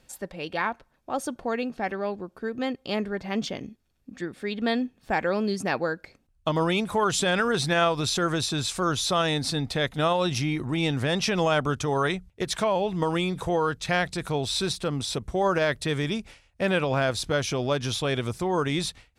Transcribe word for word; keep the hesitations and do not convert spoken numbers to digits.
the pay gap while supporting federal recruitment and retention. Drew Friedman, Federal News Network. A Marine Corps Center is now the service's first science and technology reinvention laboratory. It's called Marine Corps Tactical Systems Support Activity, and it'll have special legislative authorities